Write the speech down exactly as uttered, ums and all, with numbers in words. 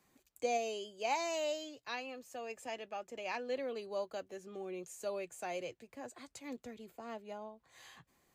day. Yay! I am so excited about today. I literally woke up this morning so excited because I turned thirty-five, y'all.